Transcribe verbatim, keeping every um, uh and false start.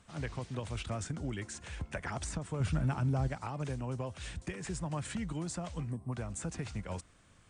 an der Kottendorfer Straße in Ohlix. Da gab es zwar vorher schon eine Anlage, aber der Neubau, der ist jetzt nochmal viel größer und mit modernster Technik aus.